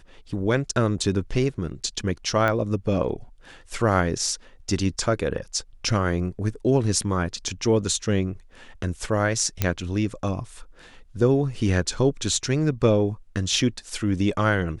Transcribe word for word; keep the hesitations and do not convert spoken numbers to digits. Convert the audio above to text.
he went onto the pavement to make trial of the bow. Thrice did he tug at it, trying with all his might to draw the string, and thrice he had to leave off, though he had hoped to string the bow and shoot through the iron